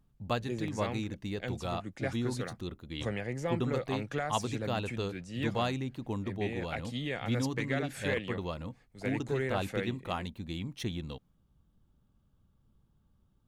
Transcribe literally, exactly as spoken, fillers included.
ബജറ്റിൽ വകയിരുത്തിയ തുക ഉപയോഗിച്ചു തീർക്കുകയും കുടുംബത്തെ അവധിക്കാലത്ത് ദുബായിലേക്ക് കൊണ്ടുപോകുവാനോ വിനോദങ്ങളിൽ ഏർപ്പെടുവാനോ കൂടുതൽ താൽപര്യം കാണിക്കുകയും ചെയ്യുന്നു.